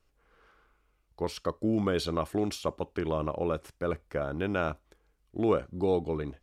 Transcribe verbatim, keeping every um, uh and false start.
Koska kuumeisena flunssapotilaana olet pelkkää nenää, lue Gogolin